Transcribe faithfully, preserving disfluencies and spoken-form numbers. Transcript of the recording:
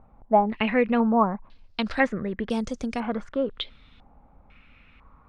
Then I heard no more, and presently began to think I had escaped.